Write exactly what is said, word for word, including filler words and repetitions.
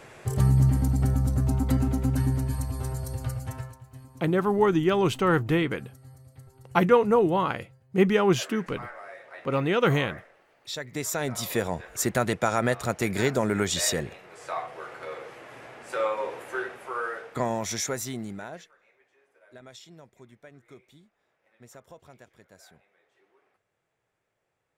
I never wore the Yellow Star of David. I don't know why. Maybe I was stupid. But on the other hand, chaque dessin est différent. C'est un des paramètres intégrés dans le logiciel. Quand je choisis une image, la machine n'en produit pas une copie, mais sa propre interprétation.